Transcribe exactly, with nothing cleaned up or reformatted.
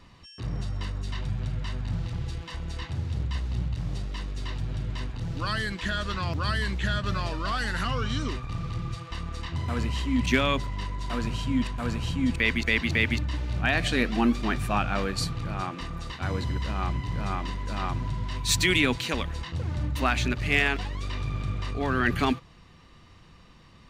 Ryan Kavanaugh, Ryan Kavanaugh, Ryan, how are you? I was a huge joke. I was a huge, I was a huge babies, babies, babies. I actually at one point thought I was, um, I was, um, um, um, studio killer. Flash in the pan, Order and Company.